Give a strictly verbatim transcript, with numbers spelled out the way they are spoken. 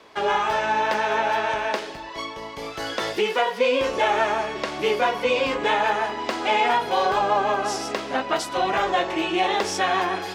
Viva a vida, viva a vida, é a voz da Pastoral da Criança.